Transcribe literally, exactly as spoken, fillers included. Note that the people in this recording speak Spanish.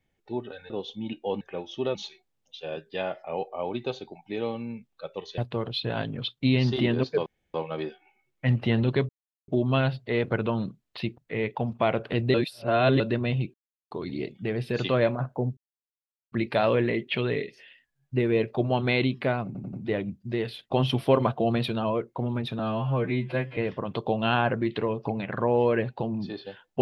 Tour en el dos mil once, clausura once. O sea, ya a- ahorita se cumplieron catorce años. catorce años. Y Sí, entiendo es que, toda una vida. entiendo que Pumas, eh, perdón, sí, eh, comparte, es de sale de México y eh, debe ser Sí, todavía más complicado el hecho de, de ver cómo América, de, al- de s- con sus formas, como mencionado, como mencionábamos ahorita, que de pronto con árbitros, con errores, con sí, sí.